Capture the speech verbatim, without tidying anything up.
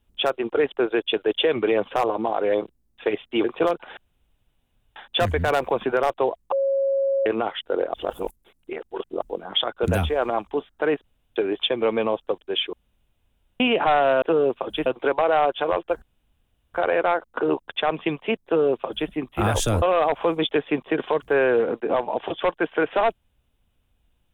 cea din treisprezece decembrie în sala mare festivalelor, cea pe care am considerat-o de naștere a fraților. E curs la pune. Așa că da. De aceea ne-am pus treisprezece decembrie o mie nouă sute optzeci și unu. Și uh, întrebarea cealaltă care era că ce am simțit, sau ce simțiri au, au fost niște simțiri foarte, au, au fost foarte stresat